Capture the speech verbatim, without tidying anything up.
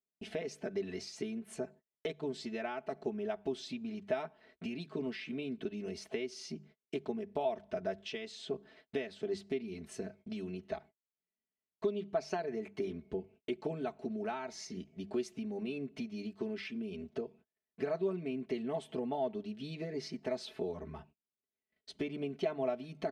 manifesta dell'essenza è considerata come la possibilità di riconoscimento di noi stessi e come porta d'accesso verso l'esperienza di unità. Con il passare del tempo e con l'accumularsi di questi momenti di riconoscimento, gradualmente il nostro modo di vivere si trasforma. Sperimentiamo la vita